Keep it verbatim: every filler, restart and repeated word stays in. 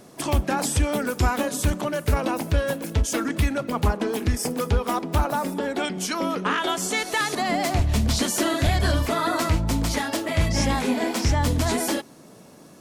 Trop audacieux, le paresseux connaîtra la fin. Celui qui ne prend pas de risque ne verra pas la main de Dieu. Alors cette année, je serai devant, jamais derrière, jamais.